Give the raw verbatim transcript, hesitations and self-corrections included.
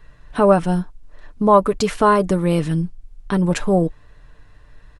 However, Margaret defied the raven and would hope